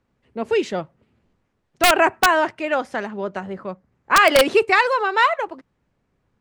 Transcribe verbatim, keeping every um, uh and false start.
No fui yo. Todo raspado, asquerosa las botas dejó. Ah, ¿le dijiste algo a mamá? No, porque...